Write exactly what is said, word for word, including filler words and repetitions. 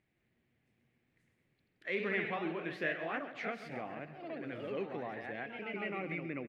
Abraham probably wouldn't have said, oh, I don't trust God. He wouldn't have vocalized that. He may not have even been